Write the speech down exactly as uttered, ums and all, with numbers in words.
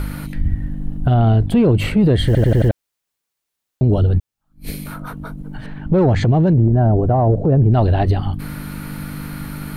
呃，最有趣的是中国的问题。问我什么问题呢？我到会员频道给大家讲啊。